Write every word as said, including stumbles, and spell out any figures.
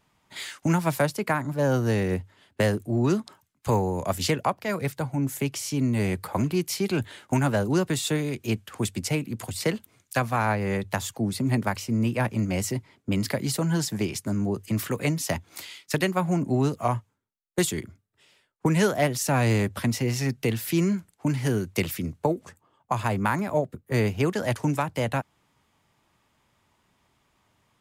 Hun har for første gang været, øh, været ude på officiel opgave, efter hun fik sin øh, kongelige titel. Hun har været ude at besøge et hospital i Bruxelles, der, var, øh, der skulle simpelthen vaccinere en masse mennesker i sundhedsvæsenet mod influenza. Så den var hun ude at besøge. Hun hed altså øh, prinsesse Delphine, hun hed Delphine Bol, og har i mange år øh, hævdet, at hun var datter